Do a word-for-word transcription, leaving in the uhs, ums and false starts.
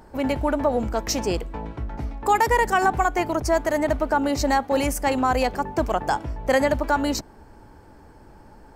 ിന്റെ കുടുംബവും കക്ഷി ചേരും. കൊടകര കള്ളപ്പണത്തെക്കുറിച്ച് തെരഞ്ഞെടുപ്പ് കമ്മീഷന് പോലീസ് കൈമാറിയ കത്ത് പുറത്ത്. തെരഞ്ഞെടുപ്പ് കമ്മീഷൻ